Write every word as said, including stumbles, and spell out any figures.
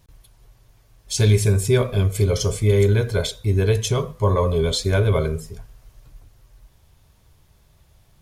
Se licenció en Filosofía y Letras y Derecho por la Universidad de Valencia.